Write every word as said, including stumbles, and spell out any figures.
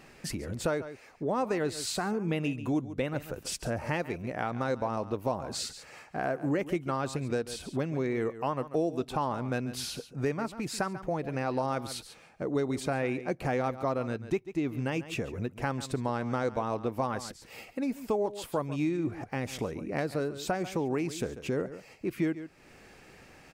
here. And so while there are so many good benefits to having our mobile device, uh, recognising that when we're on it all the time, and there must be some point in our lives where we say, okay, I've got an addictive nature when it comes to my mobile device. Any thoughts from you, Ashley, as a social researcher, if you're